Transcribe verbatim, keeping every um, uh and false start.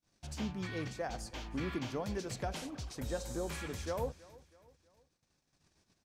T B H S, where you can join the discussion, suggest builds for the show,